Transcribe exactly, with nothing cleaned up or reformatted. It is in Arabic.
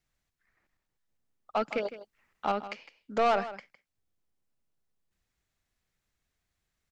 اوكي. اوكي، دورك.